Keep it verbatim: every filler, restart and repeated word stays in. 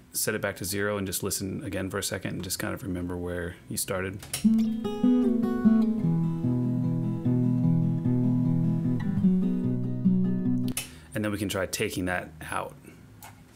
set it back to zero and just listen again for a second and just kind of remember where you started. And then we can try taking that out.